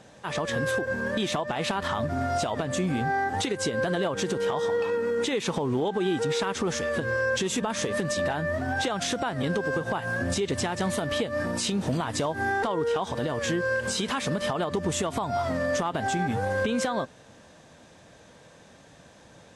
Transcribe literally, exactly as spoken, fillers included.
大勺陈醋，一勺白砂糖，搅拌均匀，这个简单的料汁就调好了。这时候萝卜也已经杀出了水分，只需把水分挤干，这样吃半年都不会坏。接着加姜蒜片、青红辣椒，倒入调好的料汁，其他什么调料都不需要放了，抓拌均匀，冰箱冷。